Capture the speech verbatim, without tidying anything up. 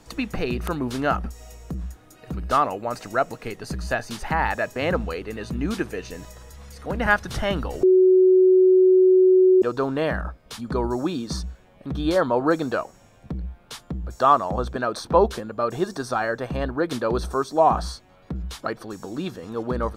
to be paid for moving up. If McDonnell wants to replicate the success he's had at bantamweight in his new division, he's going to have to tangle with Donaire, Hugo Ruiz, and Guillermo Rigondeaux. McDonnell has been outspoken about his desire to hand Rigondeaux his first loss, rightfully believing a win over